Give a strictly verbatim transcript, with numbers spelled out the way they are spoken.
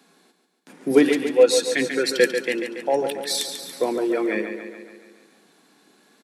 Willie was interested in politics from a young age.